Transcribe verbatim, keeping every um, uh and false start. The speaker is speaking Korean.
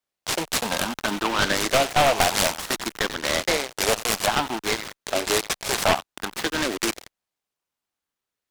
탱크는 한동안은 이런 상황을 많이 없었기 때문에 네. 이것도 이제 한국의 경제에 있어서 최근에 우리